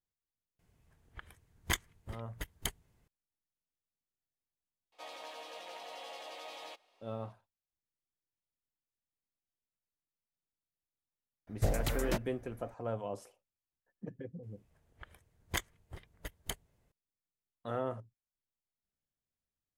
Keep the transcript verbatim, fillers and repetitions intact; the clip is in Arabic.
اه اه مش عشان البنت اللي فاتحه لايف اصلا. اه